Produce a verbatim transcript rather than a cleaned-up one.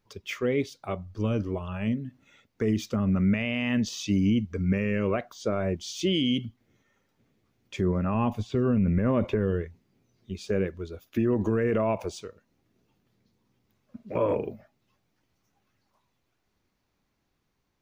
to trace a bloodline based on the man seed, the male Exide seed, to an officer in the military. He said it was a field grade officer. Whoa.